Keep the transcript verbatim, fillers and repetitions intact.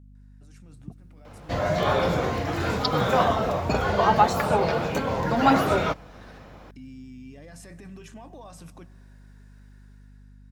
Afastou. Não mais. E aí a série terminou tipo uma bosta. Ficou